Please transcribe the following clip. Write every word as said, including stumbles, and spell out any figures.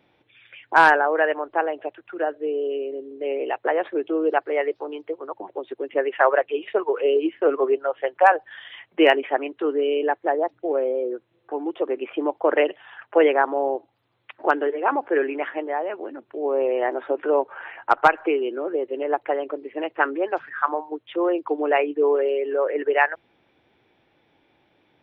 a la hora de montar las infraestructuras de, de la playa, sobre todo de la playa de Poniente, bueno, como consecuencia de esa obra que hizo el, eh, hizo el gobierno central de alisamiento de las playas, pues por mucho que quisimos correr, pues llegamos cuando llegamos, pero en líneas generales, bueno, pues a nosotros, aparte de no de tener las playas en condiciones, también nos fijamos mucho en cómo le ha ido el, el verano.